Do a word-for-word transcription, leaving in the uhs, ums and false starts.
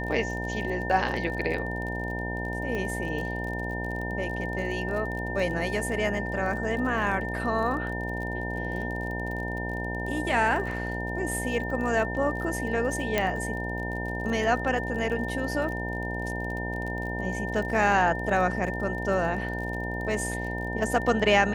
pues sí les da, yo creo. Sí, sí. Ve que te digo, bueno, ellos serían el trabajo de Marco. Uh-huh. Y ya, pues ir como de a pocos y luego si ya, si me da para tener un chuzo, ahí sí toca trabajar con toda. Pues yo hasta pondría